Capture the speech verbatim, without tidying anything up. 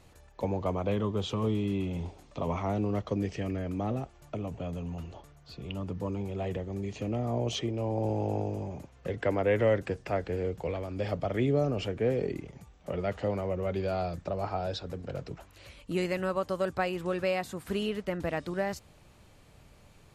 Como camarero que soy, trabajar en unas condiciones malas es lo peor del mundo. Si no te ponen el aire acondicionado, si no... El camarero es el que está que con la bandeja para arriba, no sé qué, y la verdad es que es una barbaridad trabajar a esa temperatura. Y hoy de nuevo todo el país vuelve a sufrir temperaturas